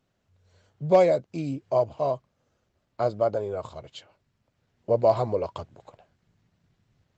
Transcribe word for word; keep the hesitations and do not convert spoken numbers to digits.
باید این آبها از بدن اینا خارج شود و با هم ملاقات بکنه.